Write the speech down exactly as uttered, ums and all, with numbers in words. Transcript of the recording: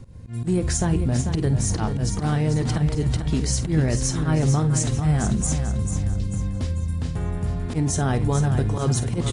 The excitement didn't stop as Brian attempted to keep spirits high amongst fans. Inside one of the club's pitch